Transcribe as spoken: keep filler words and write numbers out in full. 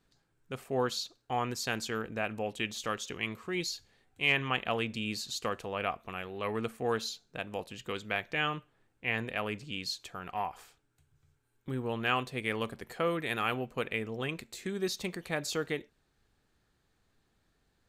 the force on the sensor, that voltage starts to increase and my L E Ds start to light up. When I lower the force, that voltage goes back down and the L E Ds turn off. We will now take a look at the code, and I will put a link to this Tinkercad circuit